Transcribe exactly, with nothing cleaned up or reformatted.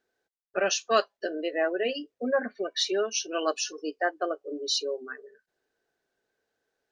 Però es pot també veure-hi una reflexió sobre l'absurditat de la condició humana.